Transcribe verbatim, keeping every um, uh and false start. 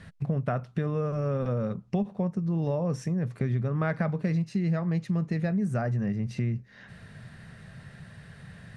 contato pela por conta do LoL, assim, né? Porque eu jogando, mas acabou que a gente realmente manteve a amizade, né? A gente